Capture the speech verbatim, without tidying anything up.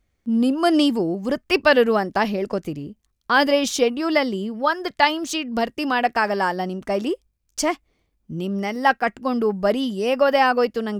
ನಿಮ್ಮನ್ ನೀವು ವೃತ್ತಿಪರರು ಅಂತ ಹೇಳ್ಕೊತೀರಿ, ಆದ್ರೆ ಷೆಡ್ಯೂಲಲ್ಲಿ ಒಂದ್ ಟೈಮ್ ಶೀಟ್ ಭರ್ತಿ ಮಾಡಕ್ಕಾಗಲ್ಲ ಅಲ್ಲ ನಿಮ್ಕೈಲಿ, ಛೇ! ನಿಮ್ನೆಲ್ಲ ಕಟ್ಕೊಂಡು ಬರೀ ಏಗೋದೇ ಆಗೋಯ್ತು ನಂಗೆ.